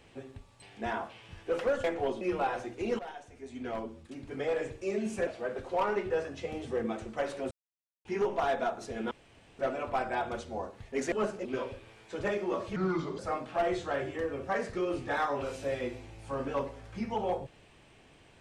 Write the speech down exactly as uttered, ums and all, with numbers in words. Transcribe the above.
Now, the first example is elastic. Elastic, as you know, the demand is insensitive, right? The quantity doesn't change very much. When price goes, people buy about the same amount. Now, they don't buy that much more. An example is milk. So take a look. Here's some price right here. The price goes down, let's say, for milk. People won't